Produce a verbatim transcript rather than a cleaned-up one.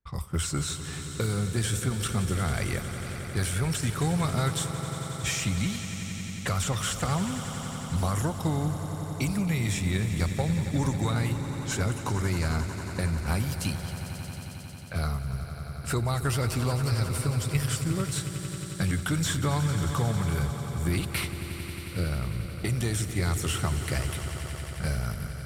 augustus, uh, deze films gaan draaien. Deze films die komen uit Chili, Kazachstan, Marokko, Indonesië, Japan, Uruguay, Zuid-Korea en Haiti. Uh, filmmakers uit die landen hebben films ingestuurd. En u kunt ze dan in de komende week uh, in deze theaters gaan kijken. Uh,